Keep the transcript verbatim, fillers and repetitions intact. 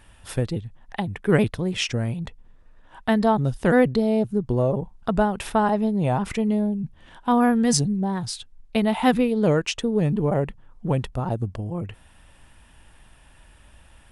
fitted, and greatly strained. And on the third day of the blow, about five in the afternoon, our mizzen-mast, in a heavy lurch to windward, went by the board.